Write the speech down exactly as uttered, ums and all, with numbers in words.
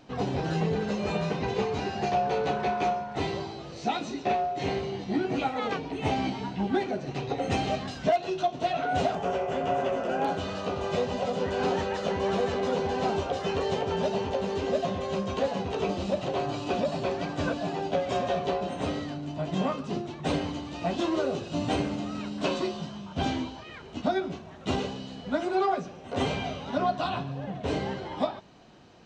잠시 일부라고 도매까지 헬리콥터